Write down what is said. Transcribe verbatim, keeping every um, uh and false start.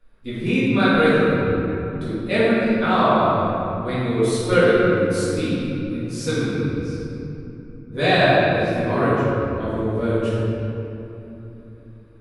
Give heed, my brethren, to every hour when your spirit would speak in similes. There is the origin of your virtue.